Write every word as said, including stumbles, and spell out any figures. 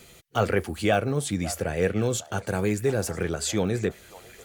Al refugiarnos y distraernos a través de las relaciones de